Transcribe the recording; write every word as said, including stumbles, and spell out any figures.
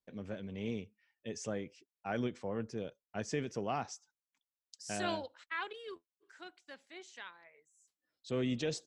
get my vitamin A. It's like, I look forward to it. I save it to last. So uh, how do you cook the fish eyes? So you just,